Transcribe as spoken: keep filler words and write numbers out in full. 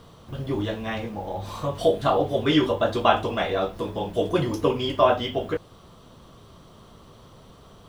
มันอยู่ยังไงหมอผมถามว่าผมไม่อยู่กับปัจจุบันตรงไหนแล้วตรงๆผมก็อยู่ตรงนี้ตอนนี้ผมก็